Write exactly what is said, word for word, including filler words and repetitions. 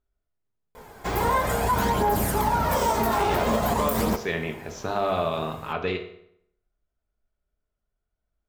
بس يعني بحسها عادية.